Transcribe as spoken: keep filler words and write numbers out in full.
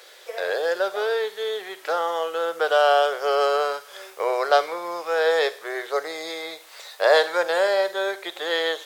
Et la veille dix-huit ans, le ménage, oh l'amour est plus joli, elle venait de quitter